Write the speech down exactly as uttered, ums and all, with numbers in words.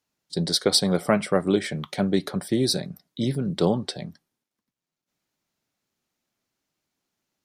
in discussing the French Revolution can be confusing, even daunting.